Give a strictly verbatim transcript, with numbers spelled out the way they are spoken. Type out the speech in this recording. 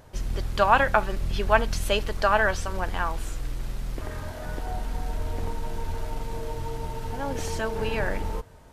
The daughter of an... He wanted to save the daughter of someone else. That looks so weird.